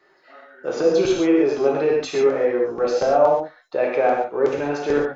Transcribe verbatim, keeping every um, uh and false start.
The sensor suite is limited to a Racel, Decca, Ridgemaster,